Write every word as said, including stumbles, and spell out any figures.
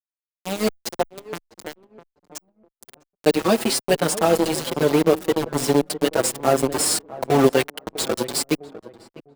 Die häufigsten Metastasen, die sich in der Leber finden, sind Metastasen des Kolorektums, also des Dickdarms.